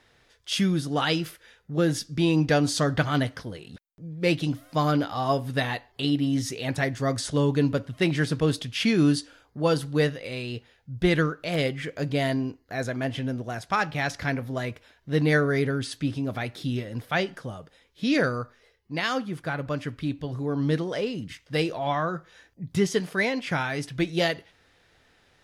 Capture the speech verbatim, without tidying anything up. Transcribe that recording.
choose life was being done sardonically, making fun of that eighties anti-drug slogan, but the things you're supposed to choose was with a bitter edge. Again, as I mentioned in the last podcast, kind of like the narrator speaking of IKEA and Fight Club. Here, now you've got a bunch of people who are middle-aged. They are disenfranchised, but yet